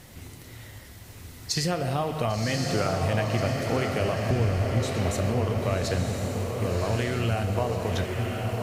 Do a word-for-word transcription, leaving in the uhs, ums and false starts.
Sisälle hautaan mentyään he näkivät oikealla puolella istumassa nuorukaisen, jolla oli yllään valkoiset